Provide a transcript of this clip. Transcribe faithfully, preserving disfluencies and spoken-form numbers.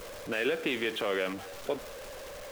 Najlepiej wieczorem. Pod